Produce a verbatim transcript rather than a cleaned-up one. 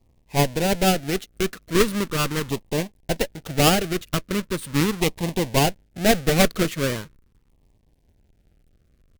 ਹੈਦਰਾਬਾਦ ਵਿੱਚ ਇੱਕ ਕੁਇਜ਼ ਮੁਕਾਬਲਾ ਜਿੱਤਿਆ ਅਤੇ ਅਖਬਾਰ ਵਿੱਚ ਆਪਣੀ ਤਸਵੀਰ ਦੇਖਣ ਤੋਂ ਬਾਅਦ ਮੈਂ ਬਹੁਤ ਖੁਸ਼ ਹੋਇਆ।